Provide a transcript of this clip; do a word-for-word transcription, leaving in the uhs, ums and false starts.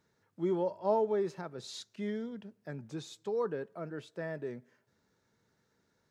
we will always have a skewed and distorted understanding